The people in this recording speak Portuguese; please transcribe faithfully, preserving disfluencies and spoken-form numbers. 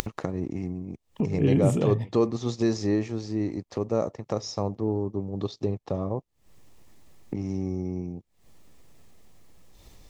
cara, e, e renegar Pois to- é. todos os desejos e, e toda a tentação do, do mundo ocidental. E,